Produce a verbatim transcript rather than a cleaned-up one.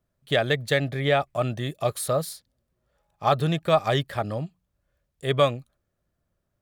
କି Alexandria on the Oxus, ଆଧୁନିକ I Khanoum ଏବଂ